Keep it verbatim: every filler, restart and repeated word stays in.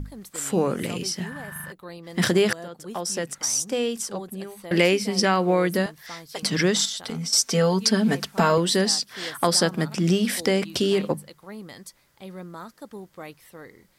voorlezen. Een gedicht dat als het steeds opnieuw gelezen zou worden, met rust en stilte, met pauzes, als het met liefde keer op